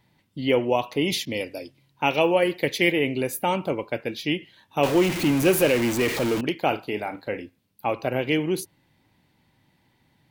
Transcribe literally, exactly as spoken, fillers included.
یو واقعي شمیر دی. هغه وایي که چیرې انګلستان ته وکتل شي هغوی پنځه زره ویزې په لومړي کال کې اعلان کړي او تر هغې وروسته